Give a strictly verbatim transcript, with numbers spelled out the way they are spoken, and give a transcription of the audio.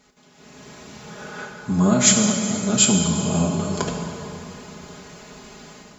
маша о нашем главном